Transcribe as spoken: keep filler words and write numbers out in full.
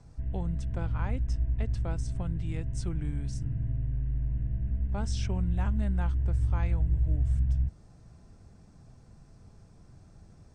und bereit, etwas von dir zu lösen, was schon lange nach Befreiung ruft.